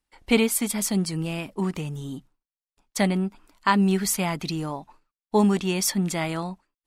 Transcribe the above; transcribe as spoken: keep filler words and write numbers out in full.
베레스 자손 중에 우덴이 저는 암미후스의 아들이요 오므리의 손자요